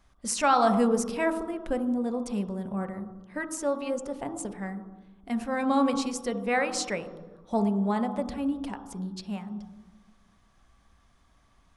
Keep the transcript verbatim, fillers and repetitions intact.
Estralla, who was carefully putting the little table in order, heard Sylvia's defense of her, and for a moment she stood very straight, holding one of the tiny cups in each hand.